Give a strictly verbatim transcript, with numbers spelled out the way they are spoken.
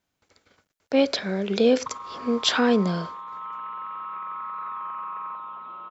Peter lived in China.